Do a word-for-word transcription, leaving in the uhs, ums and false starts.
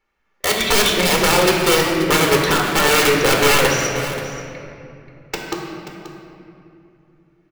Education has always been one of the top priorities of yours.